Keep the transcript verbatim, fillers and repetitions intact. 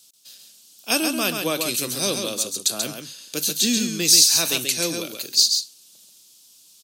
I don't mind working from home most of the time, but I do miss having co-workers.